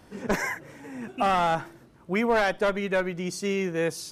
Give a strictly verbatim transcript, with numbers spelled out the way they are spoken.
uh, we were at W W D C this